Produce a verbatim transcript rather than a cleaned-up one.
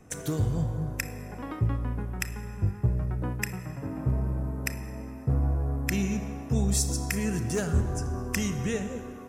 とи пусть твердят тебе